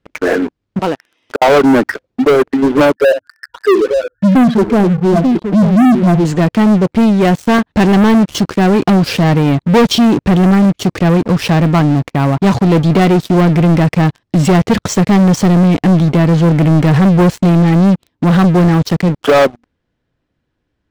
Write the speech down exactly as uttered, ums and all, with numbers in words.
then government but it is not هەرزگاکان بەپێی یاسا پەرلەمانی بچووکراوەی ئەو شارەیە بۆچی پەرلەمانی بچووکراوەی ئەو شارە بان نەکراوە یاخود لە دیدارێکی وا گرنگەکە زیاتر قسەکان لەسەرەمەیە ئەم دیدارە زۆر گرنگە هەم بۆ سلەیمانی و هەم بۆ ناوچەکە